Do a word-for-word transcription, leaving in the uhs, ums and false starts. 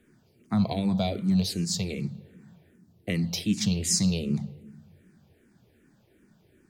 I'm all about unison singing and teaching singing.